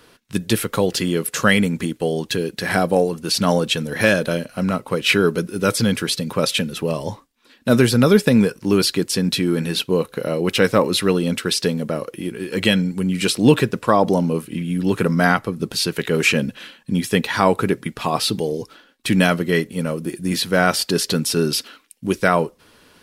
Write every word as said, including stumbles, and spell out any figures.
the difficulty of training people to, to have all of this knowledge in their head. I, I'm not quite sure, but that's an interesting question as well. Now, there's another thing that Lewis gets into in his book, uh, which I thought was really interesting about, you know, again, when you just look at the problem of, you look at a map of the Pacific Ocean and you think, how could it be possible to navigate, you know, the, these vast distances without